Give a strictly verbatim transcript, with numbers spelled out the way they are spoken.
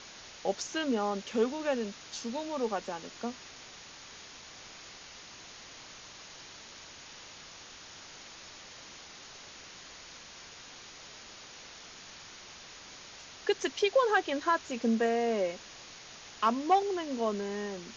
없으면 결국에는 죽음으로 가지 않을까? 그치, 피곤하긴 하지. 근데 안 먹는 거는